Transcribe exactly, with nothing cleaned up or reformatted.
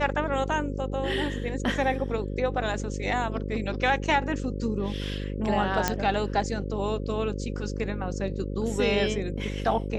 pero no tanto, todo, no, si tienes que hacer algo productivo para la sociedad, porque si no, ¿qué va a quedar del futuro? No, claro. Al paso que a la educación, todo, todos los chicos quieren ser youtubers, sí. tiktokers,